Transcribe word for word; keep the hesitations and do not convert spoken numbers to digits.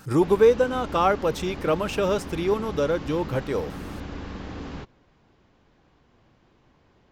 ઋગ્વેદના કાળ પછી ક્રમશઃ સ્ત્રીઓનો દરજ્જો ઘટ્યો.